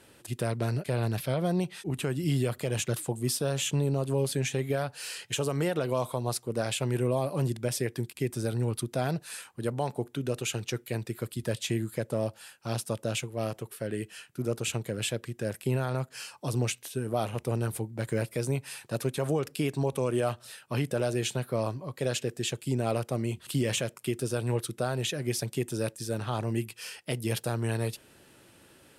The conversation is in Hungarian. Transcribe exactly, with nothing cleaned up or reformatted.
hitelben kellene felvenni, úgyhogy így a kereslet fog visszaesni nagy valószínűséggel, és az a mérleg alkalmazkodás, amiről annyit beszéltünk kétezer-nyolc után, hogy a bankok tudatosan csökkentik a kitettségüket a háztartások, vállalatok felé, tudatosan kevesebb hitelt kínálnak, az most várhatóan nem fog bekövetkezni. Tehát, hogyha volt két motorja a hitelezésnek, a, a kereslet és a kínálat, ami kiesett kétezer-nyolc után, és egészen kétezer-tizenháromig egyértelműen egy